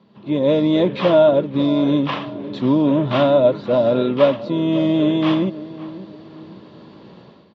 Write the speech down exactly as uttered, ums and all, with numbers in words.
گریه کردی تو هر خلوتی